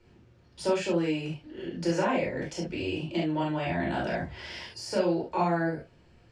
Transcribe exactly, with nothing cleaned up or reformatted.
socially desire to be in one way or another. So our